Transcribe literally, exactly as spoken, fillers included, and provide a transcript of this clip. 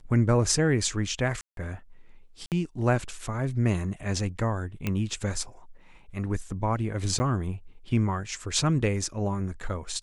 When Belisarius reached Africa, he left five men as a guard in each vessel, and with the body of his army he marched for some days along the coast.